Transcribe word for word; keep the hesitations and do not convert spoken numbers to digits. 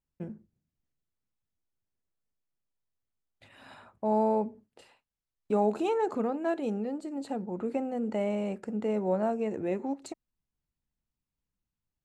음. 어, 여기는 그런 날이 있는지는 잘 모르겠는데, 근데 워낙에 외국